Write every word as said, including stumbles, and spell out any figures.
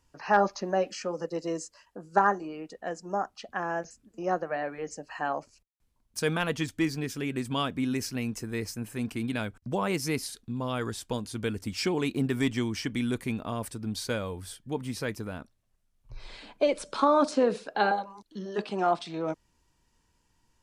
of health to make sure that it is valued as much as the other areas of health. So managers, business leaders might be listening to this and thinking, you know, why is this my responsibility? Surely individuals should be looking after themselves. What would you say to that? It's part of um, looking after your